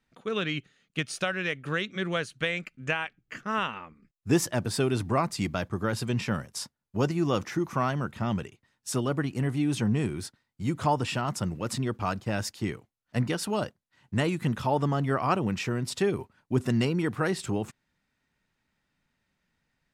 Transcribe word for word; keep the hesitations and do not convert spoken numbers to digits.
Tranquility. Get started at great midwest bank dot com. This episode is brought to you by Progressive Insurance. Whether you love true crime or comedy, celebrity interviews or news, you call the shots on what's in your podcast queue. And guess what? Now you can call them on your auto insurance too with the Name Your Price tool.